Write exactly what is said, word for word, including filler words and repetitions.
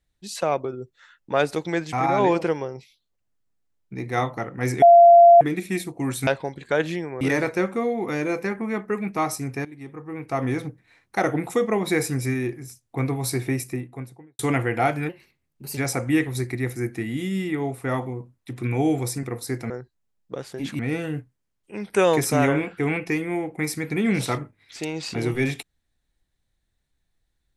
de sábado. Mas tô com medo de Ah, pegar legal, outra, mano. legal, cara. Mas eu- é bem difícil o curso, né? É complicadinho, E mano. era até o que eu, era até o que eu ia perguntar, assim, até liguei pra perguntar mesmo. Cara, como que foi pra você, assim, você, quando você fez T I, quando você começou, na verdade, né? Você já sabia que você queria fazer T I ou foi algo, tipo, novo, assim, pra você também? Bastante. Também? Porque, Então, assim, eu cara, não, eu não tenho conhecimento nenhum, sabe? sim, Mas eu sim. vejo que